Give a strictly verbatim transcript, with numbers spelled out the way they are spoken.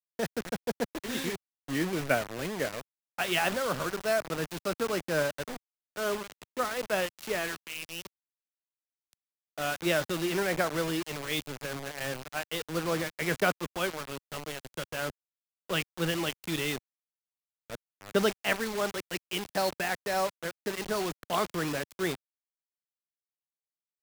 Uses that lingo. Uh, yeah, I've never heard of that, but I just I feel like uh, uh try that chatter, baby. Uh, yeah, so the internet got really enraged with him, and I, it literally, got, I guess, got to the point where the company had to shut down, like within like two days. Because like everyone, like like Intel backed out. Because Intel was sponsoring that stream.